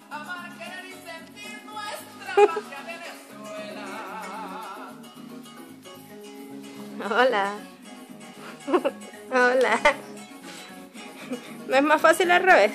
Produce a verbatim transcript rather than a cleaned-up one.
Amar, querer y sentir nuestra patria Venezuela. Hola. Hola. ¿No es más fácil al revés?